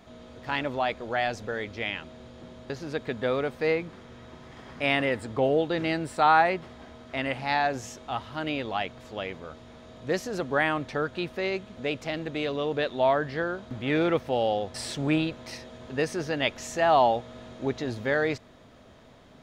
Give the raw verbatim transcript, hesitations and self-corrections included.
kind of like a raspberry jam. This is a Cadota fig, and it's golden inside, and it has a honey-like flavor. This is a brown turkey fig. They tend to be a little bit larger, beautiful, sweet. This is an Excel, which is very